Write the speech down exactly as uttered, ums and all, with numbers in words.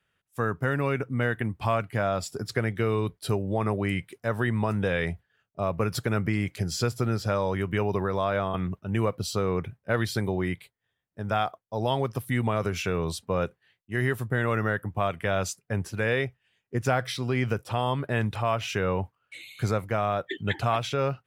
For Paranoid American Podcast, it's going to go to one a week every Monday, uh, but it's going to be consistent as hell. You'll be able to rely on a new episode every single week, and that along with a few of my other shows. But you're here for Paranoid American Podcast, and today it's actually the Tom and Tosh show because I've got Natasha